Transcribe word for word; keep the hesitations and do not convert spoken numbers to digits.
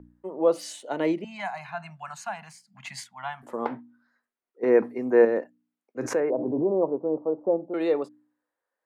was an idea I had in Buenos Aires, which is where I'm from. Uh, in the, let's say, at the beginning of the twenty-first century, I was